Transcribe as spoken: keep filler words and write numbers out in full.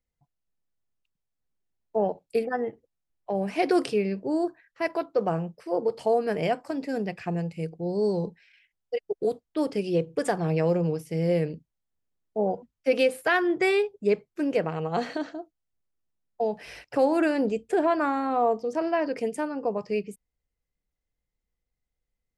어, 일단 어, 해도 길고 할 것도 많고 뭐 더우면 에어컨 트는 데 가면 되고 그리고 옷도 되게 예쁘잖아, 여름 옷은. 어, 되게 싼데 예쁜 게 많아. 어, 겨울은 니트 하나 좀 살라 해도 괜찮은 거 막 되게 비싸.